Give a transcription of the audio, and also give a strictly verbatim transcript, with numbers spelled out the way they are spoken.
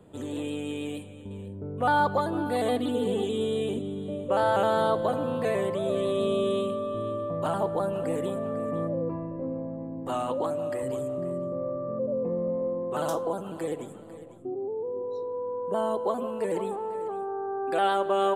Baƙon gari, baƙon gari, baƙon gari, baƙon gari, baƙon gari, baƙon gari, ga